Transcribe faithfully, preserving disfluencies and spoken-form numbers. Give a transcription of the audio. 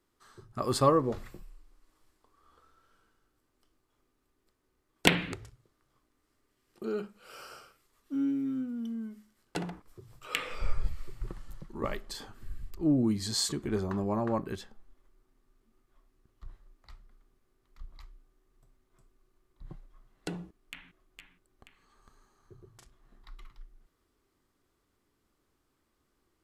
That was horrible. Right. Oh, he's as snookered as on the one I wanted.